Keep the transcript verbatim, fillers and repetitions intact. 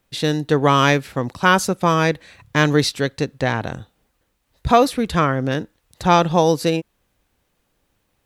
derived from classified and restricted data. Post-retirement, Todd Holsey